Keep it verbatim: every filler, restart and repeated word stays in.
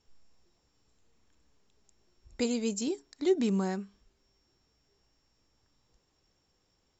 переведи любимая